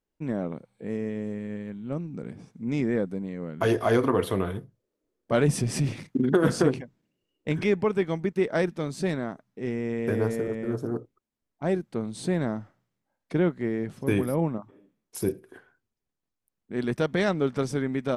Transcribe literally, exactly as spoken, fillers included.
Skinner, eh, Londres. Ni idea tenía igual. Hay, hay otra persona, ¿eh? Parece, sí. No sé qué. ¿En qué deporte compite Ayrton Senna? Cena, cena, cena, Eh, cena. Ayrton Senna. Creo que Fórmula Sí, Uno. sí. Eh, Le está pegando el tercer invitado.